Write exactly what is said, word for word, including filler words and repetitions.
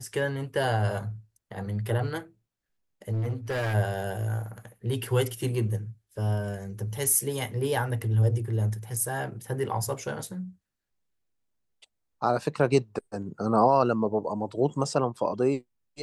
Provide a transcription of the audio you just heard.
بس كده ان انت يعني من كلامنا ان انت ليك هوايات كتير جدا، فانت بتحس ليه يعني ليه عندك الهوايات دي كلها؟ انت بتحسها بتهدي الاعصاب شويه مثلا؟ على فكرة جدا، انا اه لما ببقى مضغوط مثلا في قضية